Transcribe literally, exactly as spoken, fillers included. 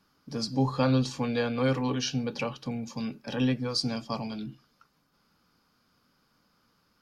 Das Buch handelt von der neurologischen Betrachtung von religiösen Erfahrungen.